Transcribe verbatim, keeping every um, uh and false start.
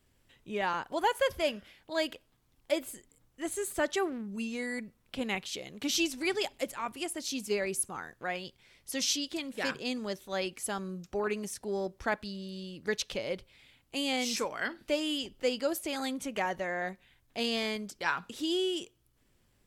Yeah. Well, that's the thing. Like, it's this is such a weird connection because she's really it's obvious that she's very smart, right? So she can fit yeah. in with like some boarding school preppy rich kid, and sure they they go sailing together, and yeah he